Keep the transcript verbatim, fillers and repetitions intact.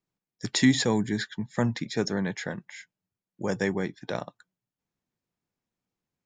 The two soldiers confront each other in a trench, where they wait for dark.